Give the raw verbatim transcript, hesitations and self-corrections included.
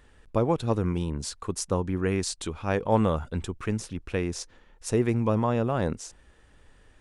By what other means couldst thou be raised to high honour and to princely place, saving by my alliance?